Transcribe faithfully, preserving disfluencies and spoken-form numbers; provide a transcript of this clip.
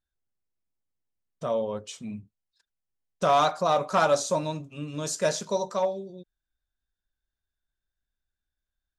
Tá ótimo. Tá, claro, cara, só não, não esquece de colocar o.